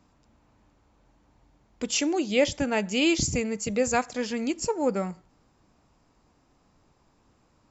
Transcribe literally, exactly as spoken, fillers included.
почему ешь ты надеешься и на тебе завтра жениться буду